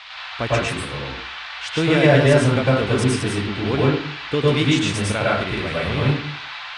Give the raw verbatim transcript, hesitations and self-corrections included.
почувствовал, что я обязан как-то высказать ту боль, тот вечный страх перед войной,